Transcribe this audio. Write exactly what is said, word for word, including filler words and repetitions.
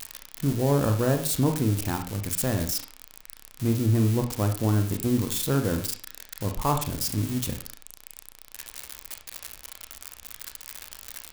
who wore a red smoking cap like a fez, making him look like one of the English Sirdars or Pashas in Egypt.